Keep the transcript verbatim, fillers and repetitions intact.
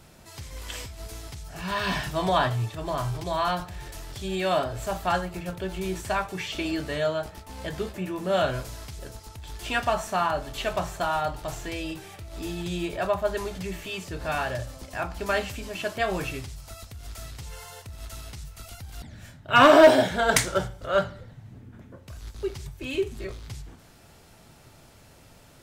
Ah, vamos lá, gente, vamos lá, vamos lá. Que, ó, essa fase aqui eu já tô de saco cheio dela. É do peru, mano. Eu tinha passado, tinha passado, passei. E é uma fase muito difícil, cara. É a que mais difícil eu achei até hoje. Ah! Muito difícil.